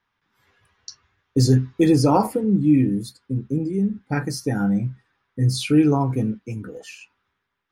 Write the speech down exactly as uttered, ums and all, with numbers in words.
It is often used in Indian, Pakistani and Sri Lankan English.